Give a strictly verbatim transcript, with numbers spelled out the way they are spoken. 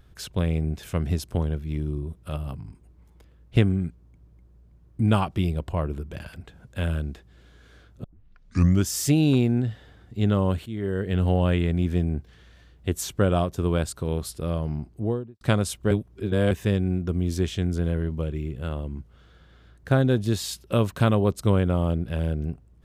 explained from his point of view, um, him not being a part of the band. And the scene, you know, here in Hawaii, and even it's spread out to the West Coast, um, word kind of spread there within the musicians and everybody, um, kind of just of kind of what's going on. And